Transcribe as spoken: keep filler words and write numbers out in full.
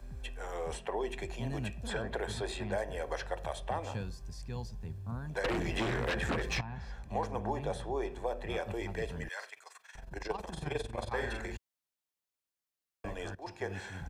строить какие-нибудь центры созидания Башкортостана. Дарю идею, Радифович. Можно будет освоить два-три, а то и пять миллиардиков бюджетных средств, поставить их на избушке